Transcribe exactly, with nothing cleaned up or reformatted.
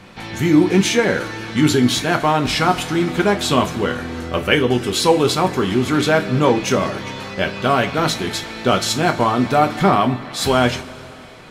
View and share using Snap-on ShopStream Connect software, available to Solus Ultra users at no charge at diagnostics dot snap on dot com slash